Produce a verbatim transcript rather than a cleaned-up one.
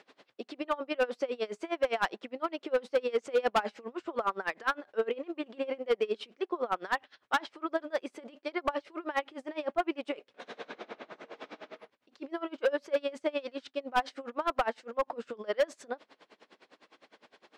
iki bin on bir ÖSYS veya iki bin on iki ÖSYS'ye başvurmuş olanlardan öğrenim bilgilerinde değişiklik olanlar başvurularını istedikleri başvuru merkezine yapabilecek. iki bin on üç ÖSYS'ye ilişkin başvurma, başvurma koşulları, sınıf